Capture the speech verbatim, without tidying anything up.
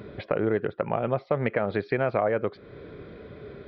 yritystä maailmassa, mikä on siis sinänsä ajatuksia